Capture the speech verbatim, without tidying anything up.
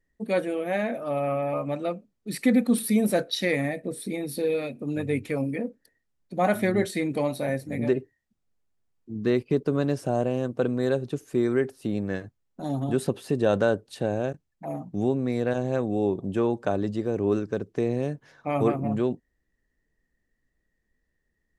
का जो है अ, मतलब इसके भी कुछ सीन्स अच्छे हैं, कुछ सीन्स तुमने हम्म, देखे होंगे। तुम्हारा हम्म, फेवरेट सीन कौन सा है इसमें का? देख देखे तो मैंने सारे हैं, पर मेरा जो फेवरेट सीन है, हाँ हाँ जो सबसे ज्यादा अच्छा है, हाँ वो मेरा है, वो जो काली जी का रोल करते हैं। हाँ हाँ और हाँ जो